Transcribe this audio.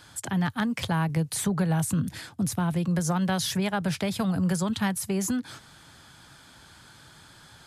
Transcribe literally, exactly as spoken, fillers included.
ist eine Anklage zugelassen. Und zwar wegen besonders schwerer Bestechung im Gesundheitswesen.